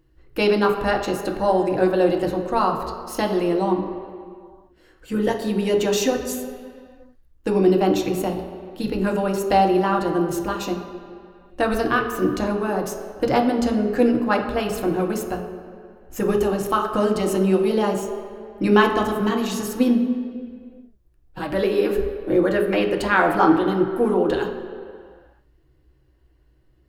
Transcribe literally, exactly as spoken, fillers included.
Gave enough purchase to pole the overloaded little craft steadily along. "You're lucky we had your shots," the woman eventually said, keeping her voice barely louder than the splashing. There was an accent to her words that Edmonton couldn't quite place from her whisper. "The water is far colder than you realize. You might not have managed to swim." "I believe we would have made the Tower of London in good order."